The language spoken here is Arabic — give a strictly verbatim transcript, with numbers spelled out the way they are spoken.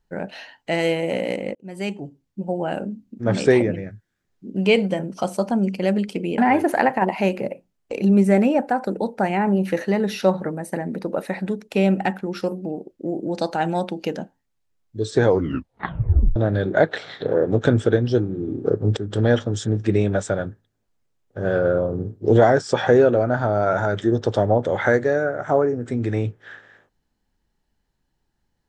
آه، مزاجه، هو نفسيا بيتحكم يعني. جدا، خاصة الكلاب الكبيرة. أنا عايزة أسألك على حاجة، الميزانية بتاعت القطة يعني في خلال الشهر مثلا بتبقى في حدود كام، أكل وشرب و- و- وتطعيمات وكده؟ بصي هقول انا الاكل آه، ممكن في رينج ال- من ثلاثمية ل خمسمية جنيه مثلا. آه، والرعاية الصحية لو انا ه- هديله تطعيمات او حاجة حوالي ميتين جنيه.